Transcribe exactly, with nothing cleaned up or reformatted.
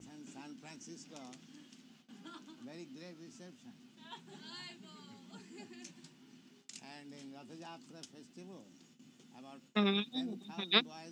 And San Francisco, very great reception. And in Rath Yatra festival, about ten thousand boys